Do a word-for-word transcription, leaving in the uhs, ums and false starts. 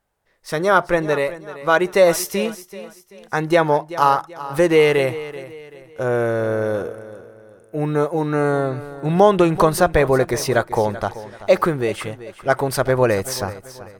Se andiamo a prendere vari testi, andiamo a vedere eh, un, un, un mondo inconsapevole che si racconta. Ecco invece la consapevolezza.